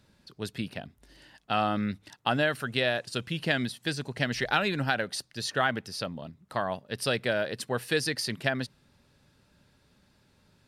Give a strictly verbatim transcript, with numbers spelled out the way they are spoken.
was P Chem. Um, I'll never forget. So P Chem is physical chemistry. I don't even know how to ex- describe it to someone, Carl. It's like uh, it's where physics and chemistry.